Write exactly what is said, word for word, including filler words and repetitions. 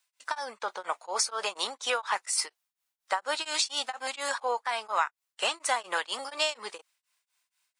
カウントとの構想で人気を博す。ダブリューシーダブリュー 崩壊後は、現在のリングネームで